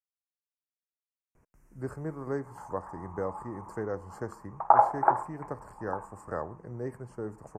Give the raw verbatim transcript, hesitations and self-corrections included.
De gemiddelde levensverwachting in België in tweeduizend zestien was circa vierentachtig jaar voor vrouwen en negenenzeventig voor